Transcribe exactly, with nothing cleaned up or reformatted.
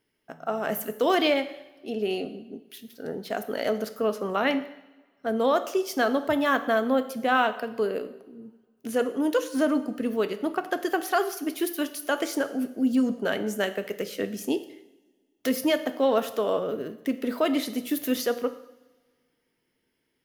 а, эсвэтория или что-то несчастное Elder Scrolls Online. Оно отлично, оно понятно, оно тебя как бы м, за ру ну, не то, что за руку приводит, но как-то ты там сразу себя чувствуешь достаточно у уютно. Не знаю, как это еще объяснить. То есть нет такого, что, э, ты приходишь и ты чувствуешь себя про